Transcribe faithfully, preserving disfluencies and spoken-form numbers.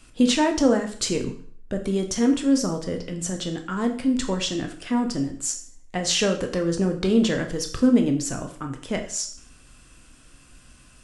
He tried to laugh too, but the attempt resulted in such an odd contortion of countenance as showed that there was no danger of his pluming himself on the kiss.